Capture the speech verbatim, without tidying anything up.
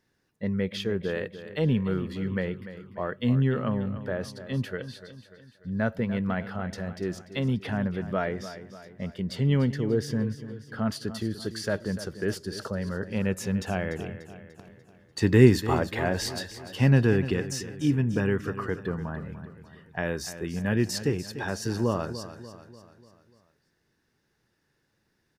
and make sure that any moves you make are in your own best interest. Nothing in my content is any kind of advice, and continuing to listen constitutes acceptance of this disclaimer in its entirety. Today's podcast, Canada gets even better for crypto mining, as the United States passes laws